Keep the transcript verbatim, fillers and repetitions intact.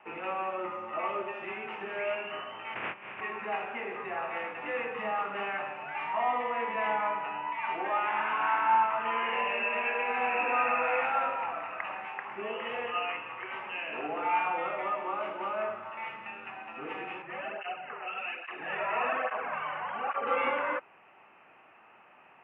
Goes O G Toon. Good job. Get it down there. Get it down there. All the way down. Wow. There it is. There it is. All the way up. Look at it. Wow. What, what, what, what? Switching it down.